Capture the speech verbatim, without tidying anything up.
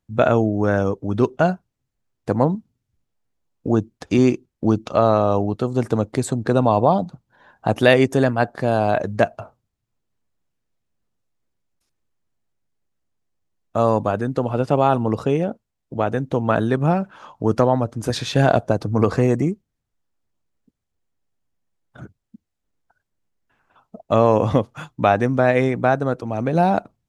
بقى و- ودقة. تمام. وت ايه وت... آه وتفضل تمكسهم كده مع بعض. هتلاقي ايه طلع معاك آه، الدقة. اه بعدين تقوم حاططها بقى على الملوخية. وبعدين تقوم مقلبها. وطبعا ما تنساش الشهقة بتاعت الملوخية دي. اه بعدين بقى ايه بعد ما تقوم عاملها.